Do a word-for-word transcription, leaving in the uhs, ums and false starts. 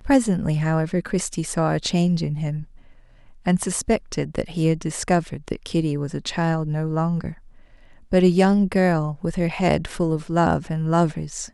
Presently, however, Christie saw a change in him, and suspected that he had discovered that Kitty was a child no longer, but a young girl with her head full of love and lovers.